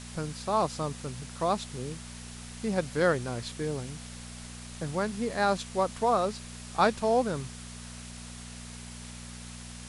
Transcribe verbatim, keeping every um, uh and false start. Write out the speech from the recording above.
and saw something had crossed me, he had very nice feelings, and when he asked what 'twas, I told him.